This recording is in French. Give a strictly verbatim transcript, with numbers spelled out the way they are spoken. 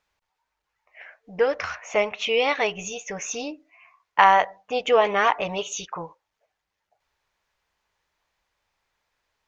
D'autres sanctuaires existent aussi à Tijuana et Mexico.